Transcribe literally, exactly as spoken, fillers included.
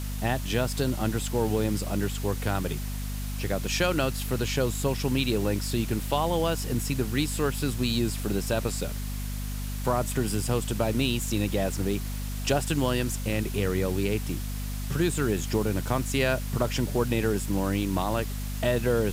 at Justin underscore Williams underscore comedy. Check out the show notes for the show's social media links so you can follow us and see the resources we used for this episode. Fraudsters is hosted by me, Sina Ghaznavi, Justin Williams, and Ariel Lieti. Producer is Jordan Aconcia. Production coordinator is Maureen Malik. Editor is